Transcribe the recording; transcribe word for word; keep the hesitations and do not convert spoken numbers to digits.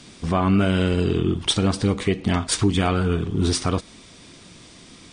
czternastego kwietnia współdziale ze starostwem